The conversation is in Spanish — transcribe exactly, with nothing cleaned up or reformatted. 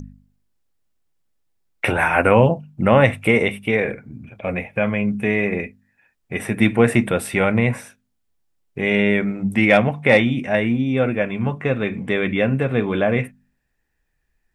Claro, no, es que, es que honestamente ese tipo de situaciones, eh, digamos que hay, hay organismos que re- deberían de regular